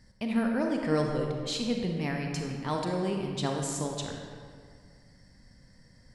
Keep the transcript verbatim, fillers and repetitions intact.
In her early girlhood, she had been married to an elderly and jealous soldier.